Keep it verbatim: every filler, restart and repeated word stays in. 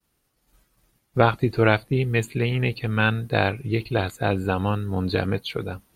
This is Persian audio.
وقتی تو رفتی مثل اینه که من در یک لحظه از زمان منجمد شدم